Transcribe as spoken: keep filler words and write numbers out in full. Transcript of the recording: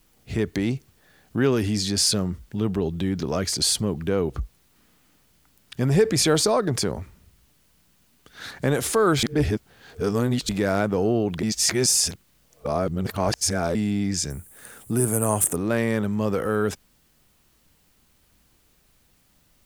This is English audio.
hippie. Really, he's just some liberal dude that likes to smoke dope. And the hippie starts talking to him. And at first, the guy, the old guy, and living off the land and Mother Earth.